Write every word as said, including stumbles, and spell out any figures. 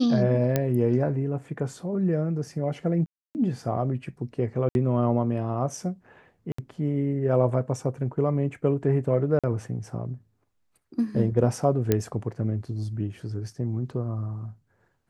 Sim. É, e aí a Lila fica só olhando, assim, eu acho que ela entende, sabe? Tipo, que aquela ali não é uma ameaça e que ela vai passar tranquilamente pelo território dela, assim, sabe? É Uhum. engraçado ver esse comportamento dos bichos, eles têm muito a